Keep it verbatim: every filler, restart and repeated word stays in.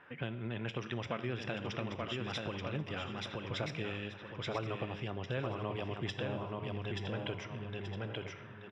En, en estos últimos partidos está demostrando partidos más polivalencia, más poli cosas que pues igual no conocíamos de él o no habíamos visto, no habíamos visto en el momento en su, en el momento en su